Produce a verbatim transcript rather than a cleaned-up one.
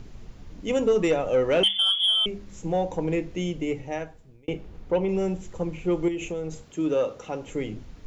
Even though they are a relatively small community, they have made prominent contributions to the country.